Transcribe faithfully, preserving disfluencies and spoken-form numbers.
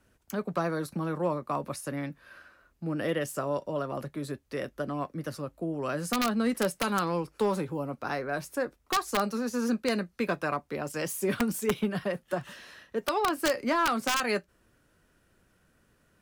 joku päivä, just kun mä olin ruokakaupassa, niin mun edessä olevalta kysyttiin, että no mitä sulle kuuluu. Ja se sanoi, että no itse asiassa tänään on ollut tosi huono päivä. Ja sitten se kassa antoi siis sen pienen pikaterapiasession siinä, että, että tavallaan se jää on särjet